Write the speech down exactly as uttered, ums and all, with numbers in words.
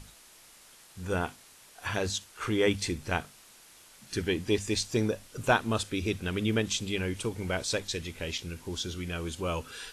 that has created that this this thing that that must be hidden. I mean, you mentioned, you know, talking about sex education, of course, as we know as well,